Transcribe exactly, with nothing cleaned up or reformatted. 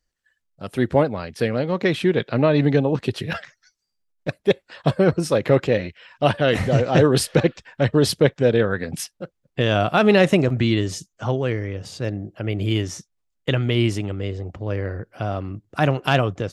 a three-point line, saying like, okay, shoot it. I'm not even going to look at you. I was like, okay, I, I, I respect, I respect that arrogance. Yeah. I mean, I think Embiid is hilarious. And I mean, he is an amazing, amazing player. Um, I don't, I don't dis-